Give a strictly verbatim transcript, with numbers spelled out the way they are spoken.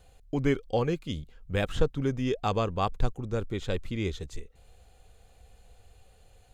ওদের অনেকেই ব্যবসা তুলে দিয়ে আবার বাপঠাকুর্দার পেশায় ফিরে এসেছে